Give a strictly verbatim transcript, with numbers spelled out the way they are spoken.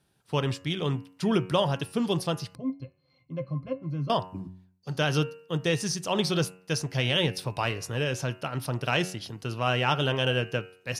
vor dem Spiel und Drew LeBlanc hatte fünfundzwanzig Punkte in der kompletten Saison. Und da also, und das ist jetzt auch nicht so, dass dessen Karriere jetzt vorbei ist. Ne? Der ist halt Anfang dreißig und das war jahrelang einer der, der besten